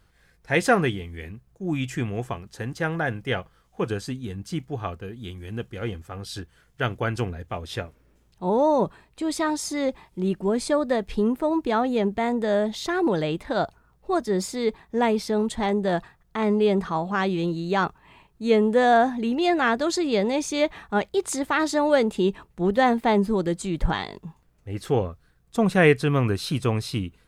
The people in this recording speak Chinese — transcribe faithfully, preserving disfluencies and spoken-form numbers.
台上的演员故意去模仿陈腔滥调或者是演技不好的演员的表演方式，让观众来爆笑。哦，就像是李国修的屏风表演般的沙姆雷特，或者是赖声川的暗恋桃花源一样，演的里面啊都是演那些呃一直发生问题不断犯错的剧团。没错，仲夏夜之梦的戏中戏